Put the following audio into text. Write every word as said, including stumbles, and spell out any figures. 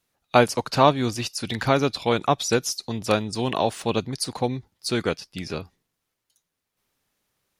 Als Octavio sich zu den Kaisertreuen absetzt und seinen Sohn auffordert mitzukommen, zögert dieser.